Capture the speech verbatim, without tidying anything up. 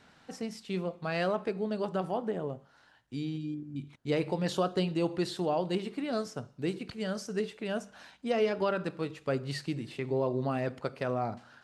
é sensitiva, mas ela pegou o negócio da avó dela. E, e aí começou a atender o pessoal desde criança, desde criança, desde criança. E aí agora depois, tipo, aí disse que chegou alguma época que ela